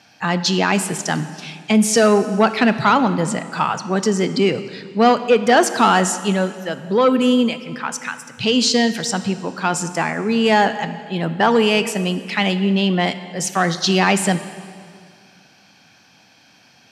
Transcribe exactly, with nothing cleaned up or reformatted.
uh, G I system. And so what kind of problem does it cause? What does it do? Well, it does cause, you know, the bloating. It can cause constipation. For some people, it causes diarrhea, and, you know, belly aches. I mean, kind of you name it as far as G I symptoms.